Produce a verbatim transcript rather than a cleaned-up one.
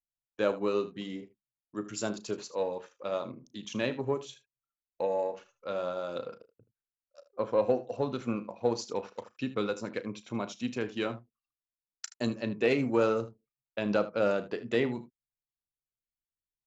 there will be representatives of um, each neighborhood, of uh, of a whole, whole different host of, of people. Let's not get into too much detail here. And and they will end up, uh, they, they will,